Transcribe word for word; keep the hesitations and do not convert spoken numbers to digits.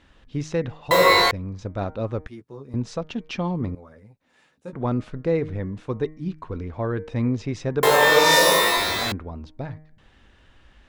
He said horrid things about other people in such a charming way that one forgave him for the equally horrid things he said about oneself and one's back.